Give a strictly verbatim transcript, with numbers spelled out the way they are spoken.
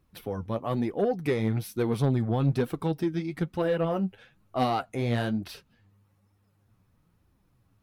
for. But on the old games, there was only one difficulty that you could play it on, uh, and